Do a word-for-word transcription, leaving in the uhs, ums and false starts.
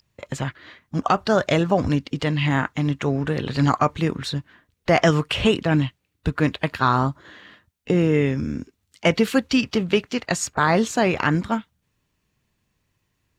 altså, hun opdagede alvorligt i den her anekdote, eller den her oplevelse, da advokaterne begyndte at græde. Øh, er det fordi, det er vigtigt at spejle sig i andre?